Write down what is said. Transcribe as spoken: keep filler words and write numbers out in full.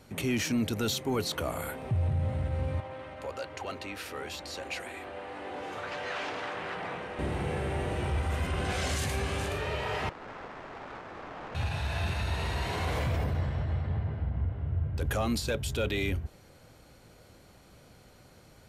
Dedication to the sports car for the twenty-first century. The concept study